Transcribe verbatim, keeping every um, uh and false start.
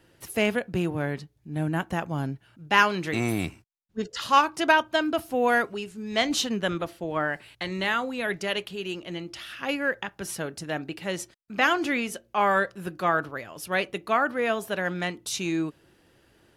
Favorite B word. No, not that one. Boundaries. Mm. We've talked about them before. We've mentioned them before. And now we are dedicating an entire episode to them because boundaries are the guardrails, right? The guardrails that are meant to